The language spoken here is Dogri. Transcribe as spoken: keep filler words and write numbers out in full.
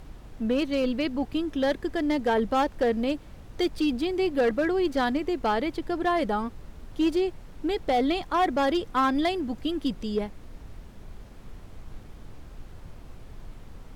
में रेलवे बुकिंग क्लर्क कन्नै गल्ल बात करने ते चीजें दे गड़बड़ होई जाने दे बारे च घबराए दा आं की जे में पैह्लें हर बारी आनलाइन बुकिंग कीती ऐ।